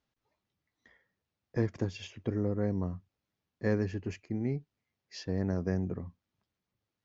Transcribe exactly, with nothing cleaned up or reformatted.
Έφθασε στο τρελορέμα, έδεσε το σκοινί σε ένα δέντρο